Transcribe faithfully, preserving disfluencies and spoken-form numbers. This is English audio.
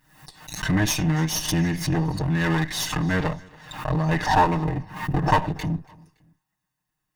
Commissioners Jimmy Field and Eric Skrmetta, a like Holloway, Republican.